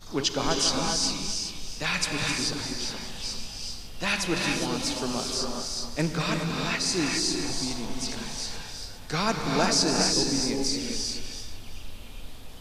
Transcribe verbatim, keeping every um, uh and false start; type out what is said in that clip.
which God sees, that's what he desires. That's what he wants from us. And God blesses obedience, guys. God blesses obedience.